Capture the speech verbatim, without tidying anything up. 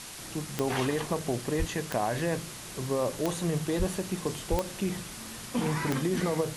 tudi dolgoletno povprečje kaže v oseminpetdesetih odstotkih in približno v